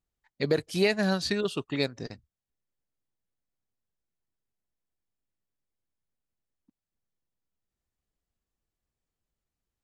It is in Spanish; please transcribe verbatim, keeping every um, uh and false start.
Es ver quiénes han sido sus clientes.